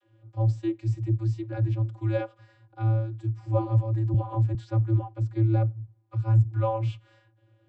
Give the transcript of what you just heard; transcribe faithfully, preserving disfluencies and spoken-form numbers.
penser que c'était possible à des gens de couleur euh, de pouvoir avoir des droits, en fait, tout simplement, parce que la race blanche